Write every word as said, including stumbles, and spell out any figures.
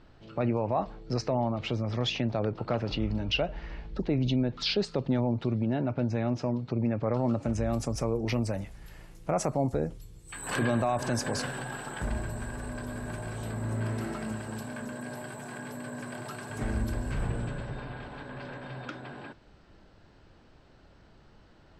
paliwowa. Została ona przez nas rozcięta, aby pokazać jej wnętrze. Tutaj widzimy trzystopniową turbinę napędzającą, turbinę parową napędzającą całe urządzenie. Praca pompy wyglądała w ten sposób.